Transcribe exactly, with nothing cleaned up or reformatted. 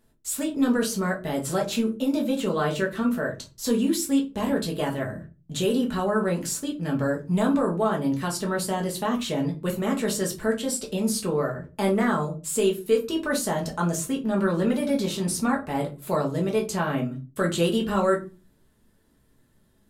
Sleep Number smart beds let you individualize your comfort, so you sleep better together. J D Power ranks Sleep Number number one in customer satisfaction with mattresses purchased in-store. And now, save fifty percent on the Sleep Number limited edition smart bed for a limited time. For J D Power